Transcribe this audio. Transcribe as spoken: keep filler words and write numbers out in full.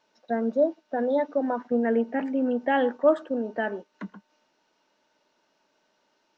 estranger tenia com a finalitat limitar el cost unitari.